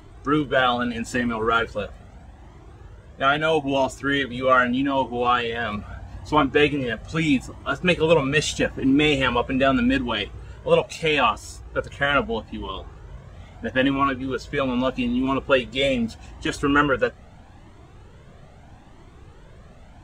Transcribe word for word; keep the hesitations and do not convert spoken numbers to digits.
Bru Ballin, and Samuel Radcliffe. Now I know who all three of you are, and you know who I am. So I'm begging you, please, let's make a little mischief and mayhem up and down the Midway. A little chaos at the carnival, if you will. And if any one of you is feeling lucky and you want to play games, just remember that